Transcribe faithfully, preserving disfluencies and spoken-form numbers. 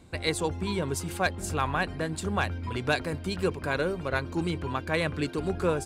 S O P yang bersifat selamat dan cermat melibatkan tiga perkara merangkumi pemakaian pelitup muka